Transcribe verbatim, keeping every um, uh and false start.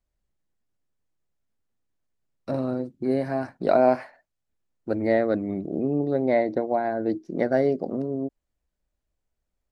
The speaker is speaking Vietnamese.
Ờ, ghê ha, giỏi ha. Mình nghe mình cũng nghe cho qua thì nghe thấy cũng